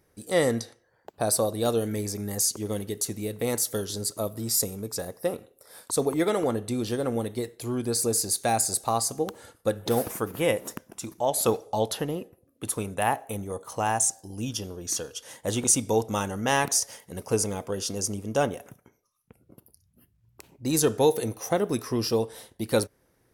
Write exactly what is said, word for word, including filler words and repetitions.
the end, past all the other amazingness, you're going to get to the advanced versions of the same exact thing. So what you're going to want to do is you're going to want to get through this list as fast as possible, but don't forget to also alternate between that and your class Legion research. As you can see, both mine are maxed, and the cleansing operation isn't even done yet. These are both incredibly crucial because